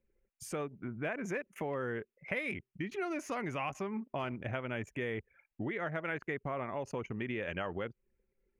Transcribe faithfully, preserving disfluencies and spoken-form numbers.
So that is it for, hey, did you know this song is awesome on Have a Nice Gay? We are Have a Nice Gay Pod on all social media and our website.